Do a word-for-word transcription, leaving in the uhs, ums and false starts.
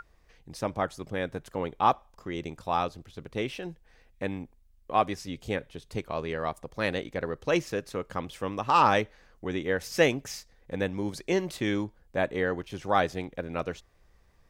In some parts of the planet, that's going up, creating clouds and precipitation. And obviously, you can't just take all the air off the planet. You got to replace it, so it comes from the high, where the air sinks and then moves into that air which is rising at another.